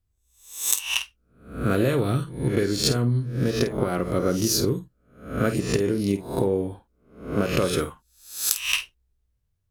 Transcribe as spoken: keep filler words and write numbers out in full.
Malewa obedo cam me tekwaro pa Wagiso ma kitero nyig koho matoco.